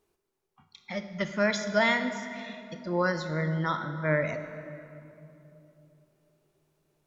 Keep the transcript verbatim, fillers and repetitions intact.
At the first glance, it was not very